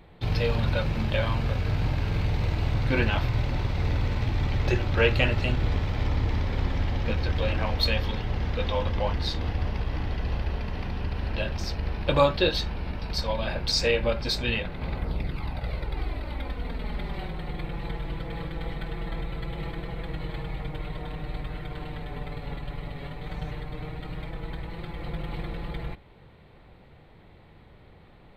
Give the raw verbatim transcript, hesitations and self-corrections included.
tail went up and down, but good enough. Didn't break anything. Got the plane home safely. Got all the points. That's about it. That's all I have to say about this video.